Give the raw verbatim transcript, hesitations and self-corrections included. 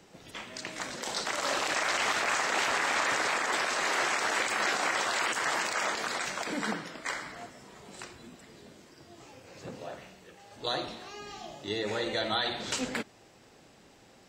Blake? Yeah, where you go, mate?